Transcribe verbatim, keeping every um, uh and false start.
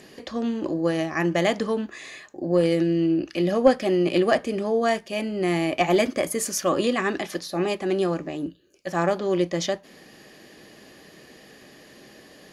هم وعن بلدهم، واللي هو كان الوقت ان هو كان اعلان تأسيس اسرائيل عام ألف وتسعمية وتمانية وأربعين. اتعرضوا لتشتت